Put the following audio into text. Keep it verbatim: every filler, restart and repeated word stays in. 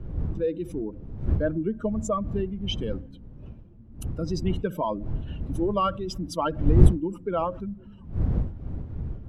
Anträge vor. Werden Rückkommensanträge gestellt? Das ist nicht der Fall. Die Vorlage ist in zweiter Lesung durchberaten